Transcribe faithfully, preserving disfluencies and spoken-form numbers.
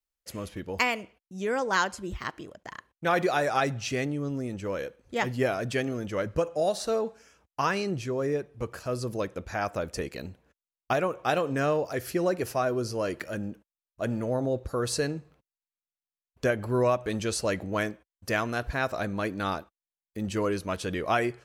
It's most people. And you're allowed to be happy with that. No, I do. I, I genuinely enjoy it. Yeah. Yeah, I genuinely enjoy it. But also, I enjoy it because of like the path I've taken. I don't I don't know. I feel like if I was like a, a normal person that grew up and just like went down that path, I might not enjoy it as much as I do. I